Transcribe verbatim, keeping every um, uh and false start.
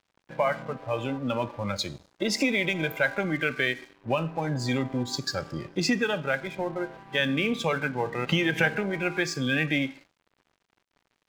Part पर thousand नमक होना चाहिए। इसकी रीडिंग रिफ्रैक्टोमीटर पे one point zero two six आती है। इसी तरह ब्रैकिश वाटर या नीम सॉल्टेड वाटर की रिफ्रैक्टोमीटर पे सैलिनिटी